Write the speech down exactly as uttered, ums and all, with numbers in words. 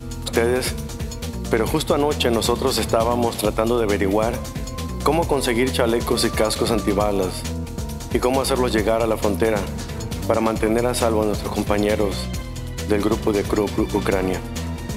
Ustedes, pero justo anoche nosotros estábamos tratando de averiguar cómo conseguir chalecos y cascos antibalas y cómo hacerlos llegar a la frontera para mantener a salvo a nuestros compañeros del grupo de Kruk Ucrania.